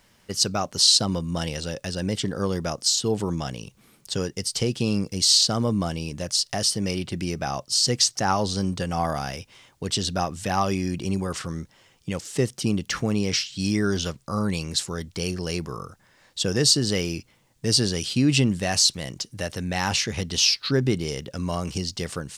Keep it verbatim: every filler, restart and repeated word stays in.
It's about the sum of money, as I, as I mentioned earlier about silver money. So it's taking a sum of money that's estimated to be about six thousand denarii, which is about valued anywhere from, you know, fifteen to twenty-ish years of earnings for a day laborer. So this is a this is a huge investment that the master had distributed among his different